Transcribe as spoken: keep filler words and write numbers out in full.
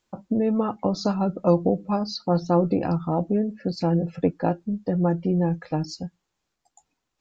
Abnehmer außerhalb Europas war Saudi-Arabien für seine Fregatten der Madina-Klasse.